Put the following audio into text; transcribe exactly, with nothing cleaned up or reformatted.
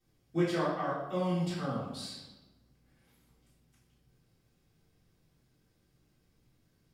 which are our own terms.